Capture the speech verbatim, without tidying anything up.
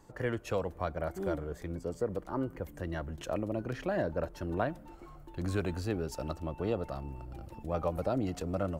ከሌሎች አውሮፓ ሀገራት ጋር ሲነጻጸር በጣም ከፍተኛ ብልጫ አለው በነገርሽ ላይ ሀገራችን ላይ ከጊዜ ወደ ጊዜ በጽናት ማቆያ በጣም ዋጋው በጣም እየጨመረ ነው